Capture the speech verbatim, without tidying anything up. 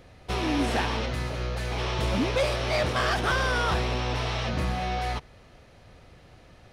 Meet in my heart.